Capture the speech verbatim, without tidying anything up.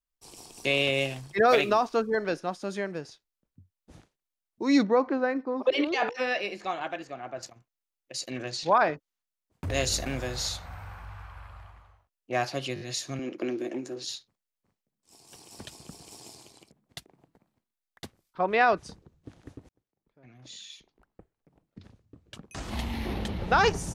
Okay. You know, Nos knows your invis. Nos knows your invis. Ooh, you broke his ankle. But yeah, but it's gone. I bet it's gone. I bet it's gone. It's invis. Why? There's invis. Yeah, I told you this one gonna be invis. Help me out. Finish. Nice.